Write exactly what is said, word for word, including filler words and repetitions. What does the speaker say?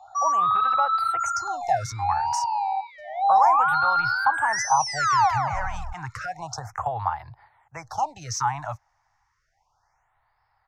only included about sixteen thousand words. Our language abilities sometimes act like a canary in the cognitive coal mine. They can be a sign of